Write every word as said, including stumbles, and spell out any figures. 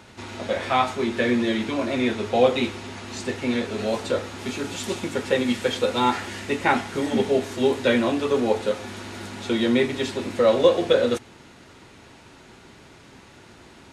about halfway down there. You don't want any of the body sticking out the water, because you're just looking for tiny wee fish like that. They can't pull the whole float down under the water, so you're maybe just looking for a little bit of the